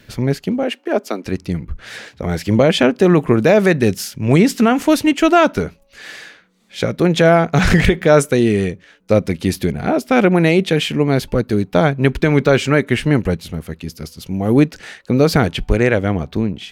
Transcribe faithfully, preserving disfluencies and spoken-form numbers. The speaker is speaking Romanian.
S-a mai schimbat și piața între timp. S-a mai schimbat și alte lucruri. De-aia vedeți, muist n-am fost niciodată. Și atunci, cred că asta e toată chestiunea. Asta rămâne aici și lumea se poate uita. Ne putem uita și noi, că și mie îmi place să mai fac chestia asta. Să mă mai uit, că îmi dau seama ce părere aveam atunci.